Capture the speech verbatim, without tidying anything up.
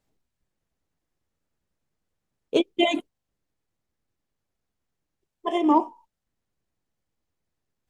Et carrément.